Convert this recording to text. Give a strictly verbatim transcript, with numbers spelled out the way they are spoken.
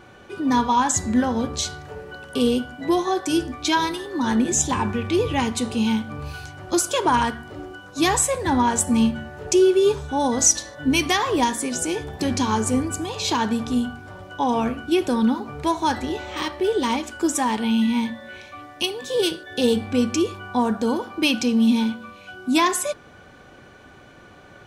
Nawaz Bloch एक बहुत ही जानी मानी सेलिब्रिटी रह चुके हैं। उसके बाद यासिर नवाज ने टीवी होस्ट निदा यासिर से दो हज़ार में शादी की और ये दोनों बहुत ही हैप्पी लाइफ गुजार रहे हैं। इनकी एक बेटी और दो बेटे भी हैं। यासिर